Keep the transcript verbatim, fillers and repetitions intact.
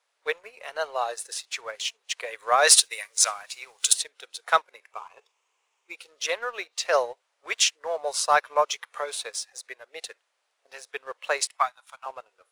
When we analyze the situation which gave rise to the anxiety or to symptoms accompanied by it, we can generally tell which normal psychologic process has been omitted and has been replaced by the phenomenon of